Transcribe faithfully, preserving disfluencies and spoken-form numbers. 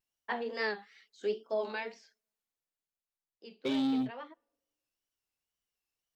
página, su e-commerce. ¿Y tú en qué Y trabajas?